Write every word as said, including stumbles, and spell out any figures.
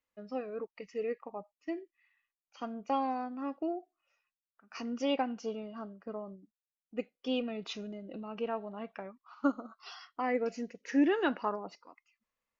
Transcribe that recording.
면서 여유롭게 들을 것 같은 잔잔하고 간질간질한 그런 느낌을 주는 음악이라고나 할까요? 아, 이거 진짜 들으면 바로 아실 것 같아요.